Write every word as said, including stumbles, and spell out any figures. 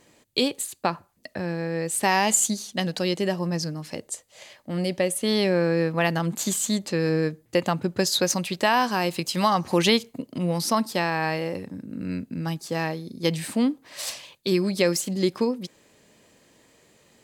et spa. Euh, ça a assis la notoriété d'Aromazone en fait. On est passé euh, voilà, d'un petit site euh, peut-être un peu post-soixante-huit art à effectivement un projet où on sent qu'il y a, euh, qu'il y a, il y a du fond et où il y a aussi de l'écho.